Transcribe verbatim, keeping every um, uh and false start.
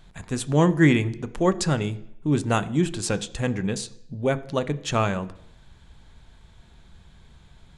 At this warm greeting, the poor tunny, who was not used to such tenderness, wept like a child.